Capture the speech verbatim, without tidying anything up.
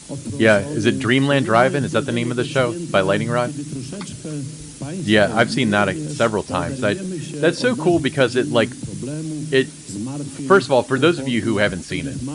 Yeah, is it Dreamland Drive-In? Is that the name of the show by Lightning Rod? Yeah, I've seen that several times. I, that's so cool because it like it. First of all, for those of you who haven't seen it,